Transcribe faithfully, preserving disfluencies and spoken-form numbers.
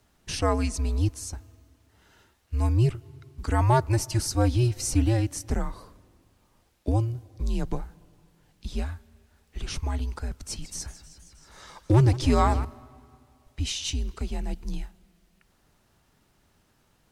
Мешало измениться, но мир громадностью своей вселяет страх. Он — небо, я — лишь маленькая птица. Он — океан, песчинка я на дне.